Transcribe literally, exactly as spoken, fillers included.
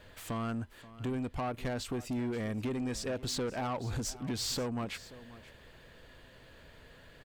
fun. Doing the podcast with you and getting this episode out was just so much